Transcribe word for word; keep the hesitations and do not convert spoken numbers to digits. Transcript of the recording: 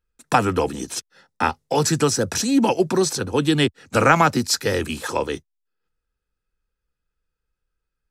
Vpadl dovnitř a ocitl se přímo uprostřed hodiny dramatické výchovy.